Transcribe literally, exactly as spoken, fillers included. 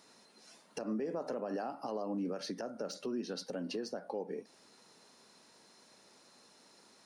També va treballar a la Universitat d'Estudis Estrangers de Kobe.